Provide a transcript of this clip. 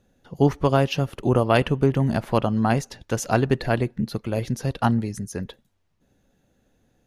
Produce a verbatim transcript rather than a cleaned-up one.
Rufbereitschaft oder Weiterbildung erfordern meist, dass alle Beteiligten zur gleichen Zeit anwesend sind.